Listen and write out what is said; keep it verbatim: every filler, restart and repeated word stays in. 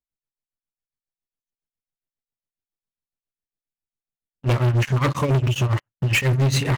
لا، أنا مش معاك خالص بصراحة. أنا شايف ميسي